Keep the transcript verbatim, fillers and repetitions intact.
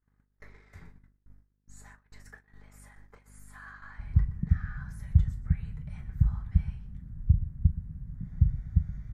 So we're just going to listen this side now, so just breathe in for me.